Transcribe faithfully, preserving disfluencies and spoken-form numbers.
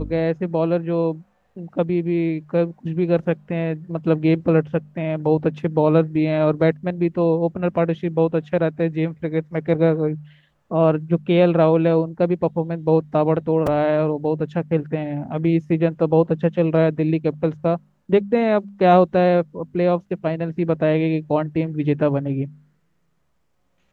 हो गया, ऐसे बॉलर जो कभी भी कब कुछ भी कर सकते हैं, मतलब गेम पलट सकते हैं। बहुत अच्छे बॉलर भी हैं और बैट्समैन भी, तो ओपनर पार्टनरशिप बहुत अच्छा रहता है जेम्स क्रिकेट का। और जो के एल राहुल है उनका भी परफॉर्मेंस बहुत ताबड़तोड़ रहा है और वो बहुत अच्छा खेलते हैं। अभी इस सीजन तो बहुत अच्छा चल रहा है दिल्ली कैपिटल्स का। देखते हैं अब क्या होता है, प्लेऑफ्स के फाइनल्स ही बताएगा कि कौन टीम विजेता बनेगी।